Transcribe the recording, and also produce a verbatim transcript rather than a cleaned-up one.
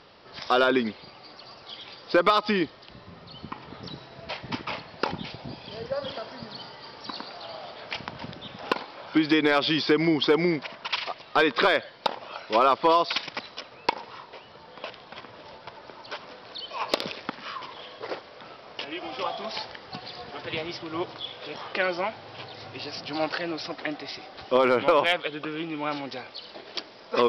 à la ligne. C'est parti. Plus d'énergie, c'est mou, c'est mou. Allez, très. Voilà, force. Salut, bonjour à tous. Je m'appelle Yanis Molo, j'ai quinze ans et je m'entraîne au centre N T C. Oh là là. Mon rêve est de devenir numéro un mondial. Oh.